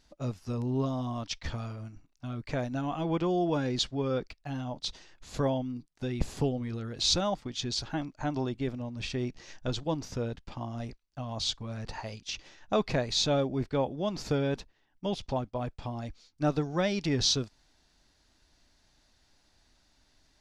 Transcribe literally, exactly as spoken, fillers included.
of the large cone. Okay, now I would always work out from the formula itself, which is hand handily given on the sheet as one third pi r squared h. Okay, so we've got one third multiplied by pi. Now the radius of